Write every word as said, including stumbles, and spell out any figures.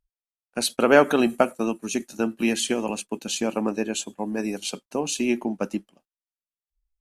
Es preveu que l'impacte del projecte d'ampliació de l'explotació ramadera sobre el medi receptor sigui compatible.